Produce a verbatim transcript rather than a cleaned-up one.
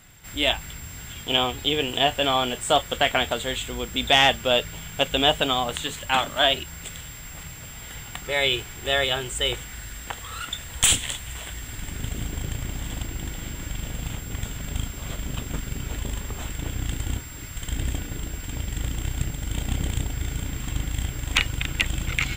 Yeah. You know, even ethanol in itself, but that kind of concentration would be bad, but with the methanol, it's just outright very, very unsafe.